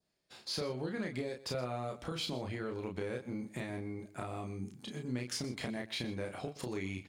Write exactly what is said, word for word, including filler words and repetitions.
So we're going to get uh, personal here a little bit and, and um, make some connection that hopefully